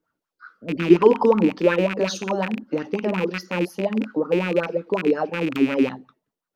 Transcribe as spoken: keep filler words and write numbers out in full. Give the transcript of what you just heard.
Gaurkoan ekialdean kasuan, lasterketa murrizten zen urria uharteko bigarren bidaian.